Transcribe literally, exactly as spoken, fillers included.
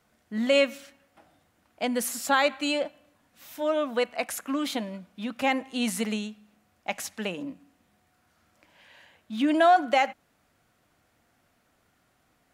live in the society full with exclusion, you can easily explain. You know that